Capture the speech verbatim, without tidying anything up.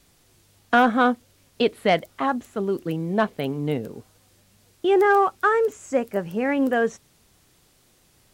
Uh-huh. It said absolutely nothing new. You know, I'm sick of hearing those